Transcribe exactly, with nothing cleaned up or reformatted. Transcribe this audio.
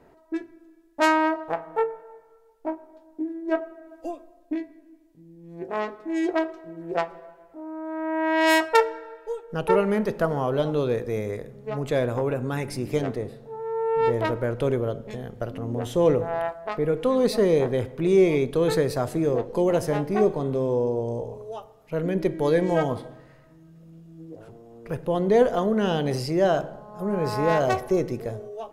Naturalmente estamos hablando de, de muchas de las obras más exigentes del repertorio para, para trombón solo, pero todo ese despliegue y todo ese desafío cobra sentido cuando realmente podemos responder a una necesidad, a una necesidad estética.